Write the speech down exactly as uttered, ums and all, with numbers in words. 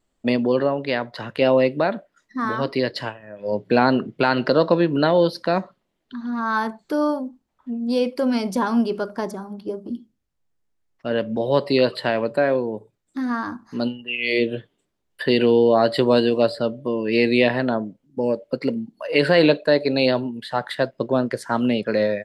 मैं बोल रहा हूँ कि आप जाके आओ एक बार। हाँ। बहुत ही अच्छा है वो। प्लान प्लान करो, कभी बनाओ उसका। हाँ तो ये तो मैं जाऊंगी, पक्का जाऊंगी अभी। अरे बहुत ही अच्छा है, पता है वो हाँ। मंदिर, फिर वो आजू बाजू का सब एरिया है ना, बहुत मतलब ऐसा ही लगता है कि नहीं हम साक्षात भगवान के सामने ही खड़े हैं।